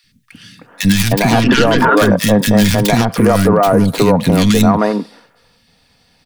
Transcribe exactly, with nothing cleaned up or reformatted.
And they have, and to, they have to go up the road to Rockhampton. I mean,